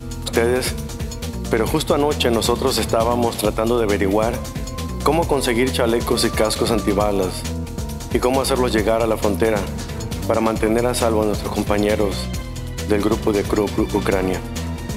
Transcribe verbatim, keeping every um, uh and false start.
ustedes, pero justo anoche nosotros estábamos tratando de averiguar cómo conseguir chalecos y cascos antibalas y cómo hacerlos llegar a la frontera para mantener a salvo a nuestros compañeros del grupo de Kruk Ucrania.